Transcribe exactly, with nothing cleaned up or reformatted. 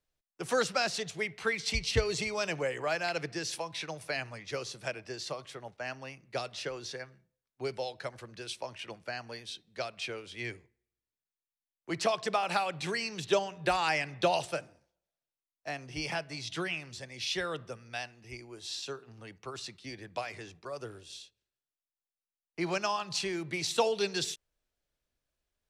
The first message we preached, he chose you anyway, right out of a dysfunctional family. Joseph had a dysfunctional family. God chose him. We've all come from dysfunctional families. God chose you. We talked about how dreams don't die, and Dothan. And he had these dreams, and he shared them, and he was certainly persecuted by his brothers. He went on to be sold into